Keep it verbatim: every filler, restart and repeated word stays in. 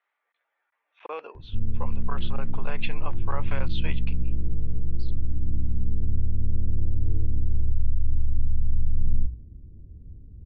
Photos from the personal collection of Raphael Sweitky.